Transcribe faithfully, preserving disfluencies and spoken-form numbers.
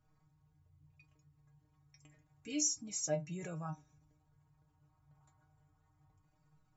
песни сабирова.